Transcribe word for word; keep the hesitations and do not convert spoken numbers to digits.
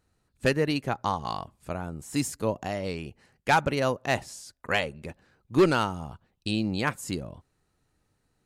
Federica R., Francisco A., Gabriel S., Greg, Gunnar, Ignazio.